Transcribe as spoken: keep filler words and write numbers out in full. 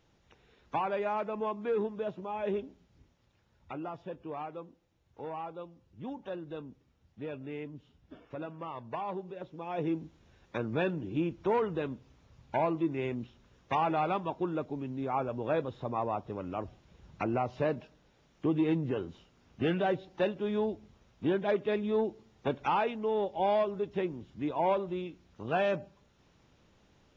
Qala ya Adam abbihum bi asma'ihim. Allah said to Adam, O Adam, you tell them their names. Falamma abbahum bi asma'ihim. And when he told them all the names, Qala alam aqul lakum inni a'lamu ghayba as-samawati wal ard. Allah said to the angels, didn't I tell to you, didn't I tell you that I know all the things, the all the ghaib